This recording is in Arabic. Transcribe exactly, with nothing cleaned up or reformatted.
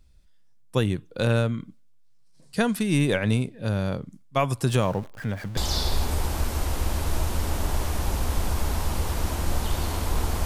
طيب كان في يعني بعض التجارب احنا نحب